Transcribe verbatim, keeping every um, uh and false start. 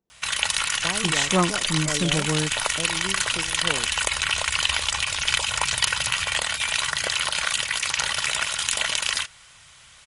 He shrunk from the simple word.